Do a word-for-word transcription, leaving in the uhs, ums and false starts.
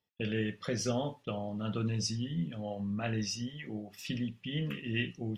Elle est présente en Indonésie, en Malaisie, aux Philippines et au